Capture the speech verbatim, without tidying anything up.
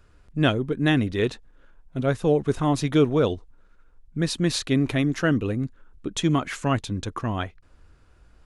No, but Nanny did, and I thought with hearty goodwill. Miss Miskin came trembling, but too much frightened to cry.